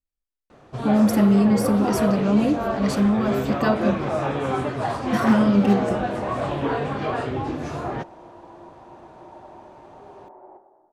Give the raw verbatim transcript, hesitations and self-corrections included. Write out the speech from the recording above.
هما مسميينه الثقب الأسود الرملي علشان هو في كوكب جدا.